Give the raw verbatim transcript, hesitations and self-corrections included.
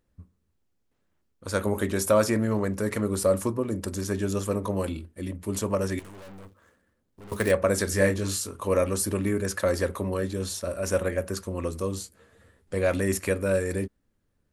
O sea, como que yo estaba así en mi momento de que me gustaba el fútbol, entonces ellos dos fueron como el, el impulso para seguir jugando. Uno quería parecerse a ellos, cobrar los tiros libres, cabecear como ellos, a- hacer regates como los dos, pegarle de izquierda a derecha.